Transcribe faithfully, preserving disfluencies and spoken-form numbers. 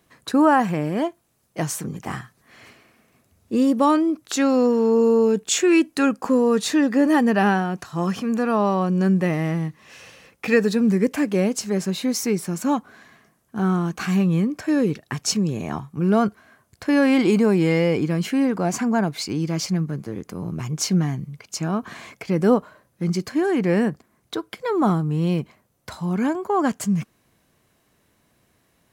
좋아해 였습니다. 이번 주 추위 뚫고 출근하느라 더 힘들었는데 그래도 좀 느긋하게 집에서 쉴 수 있어서 어, 다행인 토요일 아침이에요. 물론 토요일, 일요일 이런 휴일과 상관없이 일하시는 분들도 많지만 그렇죠? 그래도 왠지 토요일은 쫓기는 마음이 덜한 것 같은 느낌.